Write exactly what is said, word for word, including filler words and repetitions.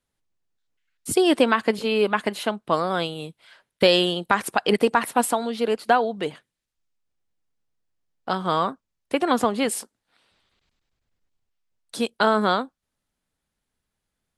Sim, tem marca de marca de champanhe, tem participa... ele tem participação nos direitos da Uber. Aham. Tem tem noção disso? Que, aham.